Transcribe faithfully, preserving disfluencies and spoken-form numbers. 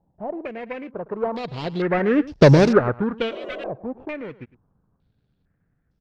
સારી બનાવવાની પ્રક્રિયામાં ભાગ લેવાની તમારી આતુરતા અપેક્ષા નહોતી.